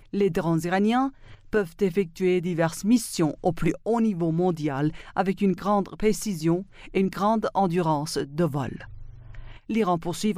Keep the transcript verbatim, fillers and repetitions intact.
Les drones iraniens peuvent effectuer diverses missions au plus haut niveau mondial avec une grande précision et une grande endurance de vol. L'Iran poursuit